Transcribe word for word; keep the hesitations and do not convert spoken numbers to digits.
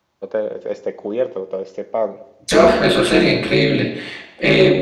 no te- esté cubierto todo este pago. Eso, eso sería increíble. Eh,